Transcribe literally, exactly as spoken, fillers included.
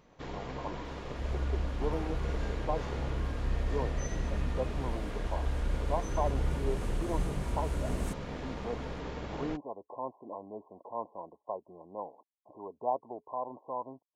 Willingness to fight it. Really. That's moving the fight. Without fighting fear, we don't just fight that. We live it. Marines are the constant our nation counts on to fight the unknown. And through adaptable problem solving,